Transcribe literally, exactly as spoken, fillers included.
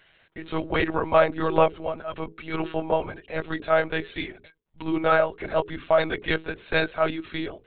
It's a way to remind your loved one of a beautiful moment every time they see it. Blue Nile can help you find the gift that says how you feel.